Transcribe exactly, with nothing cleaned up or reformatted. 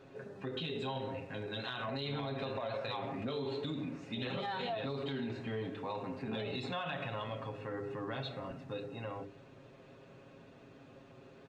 for kids only. I mean, they're not only even went so far as saying no students. You know, yeah. Yeah. No students during twelve and two. I mean, it's not economical for for restaurants, but you know.